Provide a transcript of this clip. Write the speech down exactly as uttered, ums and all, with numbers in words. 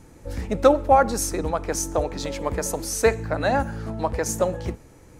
Então pode ser uma questão que a gente, uma questão seca, né? Uma questão que